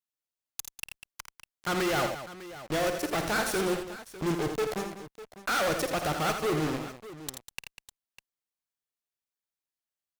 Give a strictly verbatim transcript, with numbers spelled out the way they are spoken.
Amiyaw. Ya wati patase no ni opoku. Ah wati patapapro no.